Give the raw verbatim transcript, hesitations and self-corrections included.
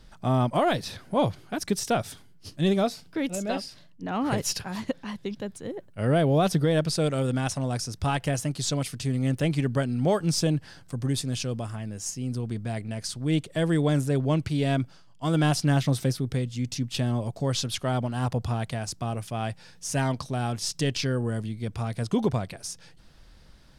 Um, all right. Whoa, that's good stuff. Anything else? Great stuff. No, I, I I think that's it. All right. Well, that's a great episode of the Mass on Alexis podcast. Thank you so much for tuning in. Thank you to Brenton Mortensen for producing the show behind the scenes. We'll be back next week, every Wednesday, one p.m. on the Mass Nationals Facebook page, YouTube channel. Of course, subscribe on Apple Podcasts, Spotify, SoundCloud, Stitcher, wherever you get podcasts, Google Podcasts.